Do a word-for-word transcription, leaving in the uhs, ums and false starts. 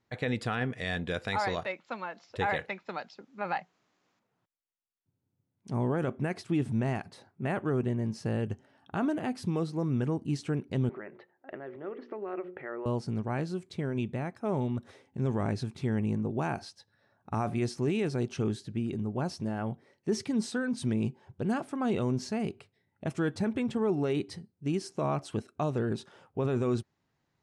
Back anytime, and uh, thanks All right, a lot. Thanks so much. Take All care. right, thanks so much. Bye-bye. All right, up next we have Matt. Matt wrote in and said, I'm an ex-Muslim Middle Eastern immigrant, and I've noticed a lot of parallels in the rise of tyranny back home and the rise of tyranny in the West. Obviously, as I chose to be in the West now, this concerns me, but not for my own sake. After attempting to relate these thoughts with others, whether those